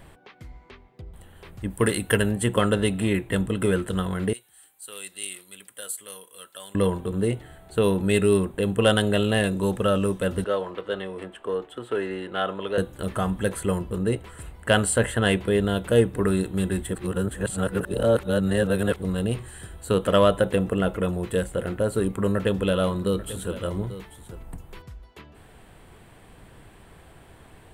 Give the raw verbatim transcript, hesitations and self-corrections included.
ఇప్పుడు ఇక్కడ నుంచి కొండ దిగి టెంపుల్కి వెళ్తున్నామండి. సో ఇది మిలిపిటాస్లో టౌన్లో ఉంటుంది. సో మీరు టెంపుల్ అనగానే గోపురాలు పెద్దగా ఉంటుందని ఊహించుకోవచ్చు. సో ఇది నార్మల్గా కాంప్లెక్స్లో ఉంటుంది. కన్స్ట్రక్షన్ అయిపోయినాక ఇప్పుడు మీరు చెప్పుకుందని ఉందని సో తర్వాత టెంపుల్ని అక్కడ మూవ్ చేస్తారంట. సో ఇప్పుడున్న టెంపుల్ ఎలా ఉందో చూసేద్దాము.